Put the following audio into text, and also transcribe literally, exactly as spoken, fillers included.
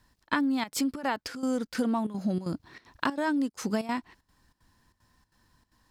आंनि आथिंफोरा थोर थोर मावनो हमो आरो आंनि खुगाया